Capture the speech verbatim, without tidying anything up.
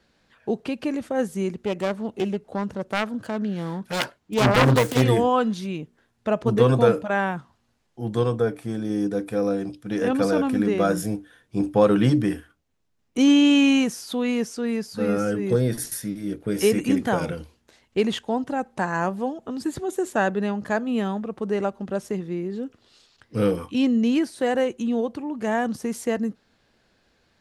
O que que ele fazia? Ele pegava, um- ele contratava um caminhão, Ah, ia o lá dono não sei daquele, onde para o poder dono da, comprar. o dono daquele, daquela, empre- Eu não sei o aquela, nome aquele dele. barzinho Empório Liber. Isso, isso, isso, Ah, isso, eu isso. conhecia, conhecia Ele, aquele então, cara. eles contratavam, eu não sei se você sabe, né, um caminhão para poder ir lá comprar cerveja. Ah, E nisso era em outro lugar, não sei se era em